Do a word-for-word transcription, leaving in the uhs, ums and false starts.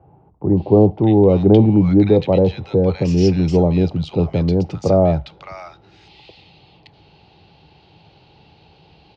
Por enquanto, a grande medida parece ser essa mesmo, isolamento e distanciamento para